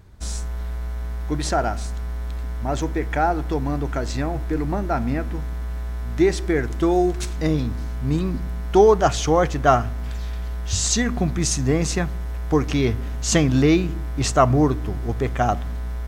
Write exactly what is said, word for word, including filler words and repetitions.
Cobiçarás. Mas o pecado, tomando ocasião pelo mandamento, despertou em mim toda a sorte da circuncidência, porque sem lei está morto o pecado.